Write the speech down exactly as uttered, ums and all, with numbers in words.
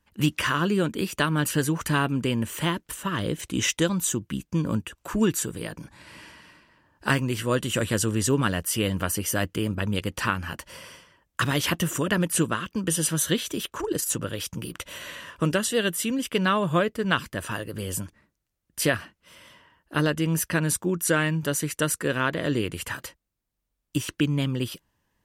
Wie Carly und ich damals versucht haben, den Fab Five die Stirn zu bieten und cool zu werden. Eigentlich wollte ich euch ja sowieso mal erzählen, was sich seitdem bei mir getan hat. Aber ich hatte vor, damit zu warten, bis es was richtig Cooles zu berichten gibt. Und das wäre ziemlich genau heute Nacht der Fall gewesen. Tja, allerdings kann es gut sein, dass sich das gerade erledigt hat. Ich bin nämlich